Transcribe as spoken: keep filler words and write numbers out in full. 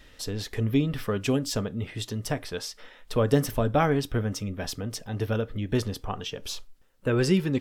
convened for a joint summit in Houston, Texas, to identify barriers preventing investment and develop new business partnerships. There was even the